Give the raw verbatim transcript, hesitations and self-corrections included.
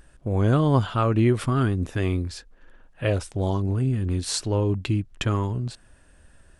"Well, how do you find things?" asked Longley in his slow, deep tones.